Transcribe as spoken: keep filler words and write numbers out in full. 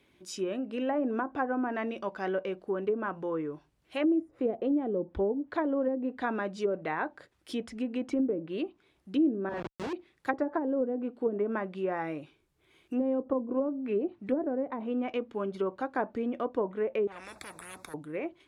chieng' gi lain maparo mana ni okalo e kuonde maboyo. Hemisphere inyalo pog kaluwore gi kama ji odak, kitgi gi timbegi, din margi, kata kaluwore gi kuonde ma giaye. Ng'eyo pogruokgi dwarore ahinya e puonjruok kaka piny opogore e yo mopogore opogore.